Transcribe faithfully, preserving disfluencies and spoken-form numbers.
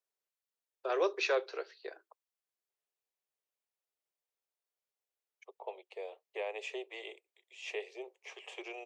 Berbat bir şey abi trafik ya. Çok komik ya. Yani şey bir şehrin kültürün